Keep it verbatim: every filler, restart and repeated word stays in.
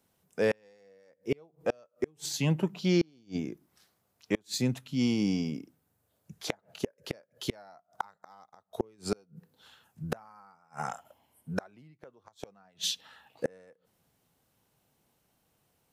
é, eu, eu sinto que eu sinto que que a, que a, que a, a, a coisa da, da lírica do Racionais é,